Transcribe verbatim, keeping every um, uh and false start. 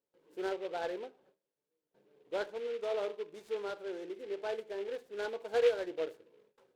चुनावको बारेमा गठबन्धन दलहरूको बीचमा मात्र होइन कि नेपाली कांग्रेस चुनावमा कसरी अगाडि बढ्छ